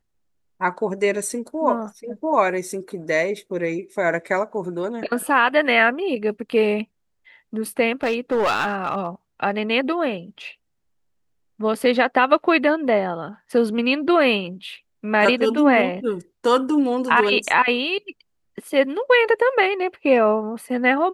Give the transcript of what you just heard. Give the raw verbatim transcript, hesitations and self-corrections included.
Acordei era cinco horas, Nossa. cinco horas, cinco e dez por aí, foi a hora que ela acordou, né? Cansada, né, amiga? Porque nos tempos aí, tu, a, ó, a neném é doente. Você já tava cuidando dela. Seus meninos doentes. Tá Marido todo doente. mundo, todo mundo Aí, doente. aí você não aguenta também, né? Porque ó, você não é